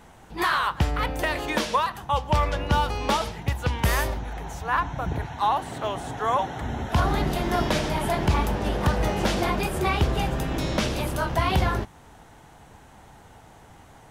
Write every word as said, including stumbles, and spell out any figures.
Nah, I tell you what a woman loves most. It's a man who can slap but can also stroke. Going in the wind as an empty of the tree that is naked. It's verbatim.